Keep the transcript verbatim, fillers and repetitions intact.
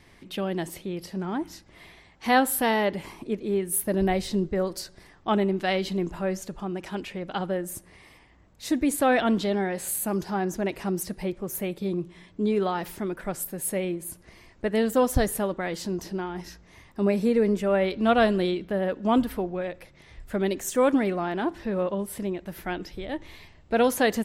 Join us here tonight. How sad it is that a nation built on an invasion imposed upon the country of others should be so ungenerous sometimes when it comes to people seeking new life from across the seas. But there is also celebration tonight, and we're here to enjoy not only the wonderful work from an extraordinary lineup who are all sitting at the front here, but also to